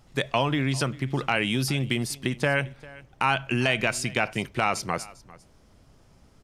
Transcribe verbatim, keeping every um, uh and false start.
the only reason people are using Beam Splitter are legacy Gatling plasmas.